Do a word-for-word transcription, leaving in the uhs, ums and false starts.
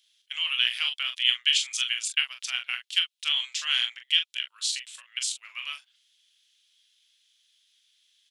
In order to help out the ambitions of his appetite, I kept on trying to get that receipt from Miss Willella.